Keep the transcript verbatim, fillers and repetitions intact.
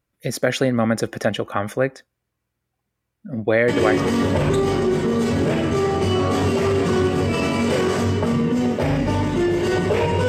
especially in moments of potential conflict, where do I...